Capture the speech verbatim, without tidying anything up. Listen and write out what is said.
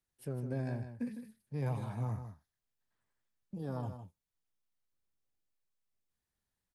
ですよね。いやー、いやー、